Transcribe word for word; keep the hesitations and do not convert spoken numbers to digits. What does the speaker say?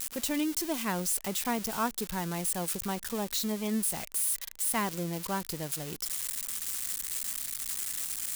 Returning to the house, I tried to occupy myself with my collection of insects, sadly neglected of late.